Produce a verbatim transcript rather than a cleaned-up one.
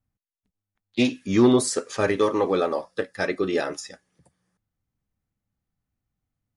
I Yunus fa ritorno quella notte carico di ansia.